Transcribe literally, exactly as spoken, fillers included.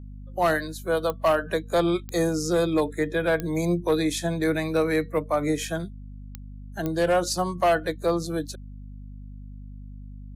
points where the particle is located at mean position during the wave propagation, and there are some particles which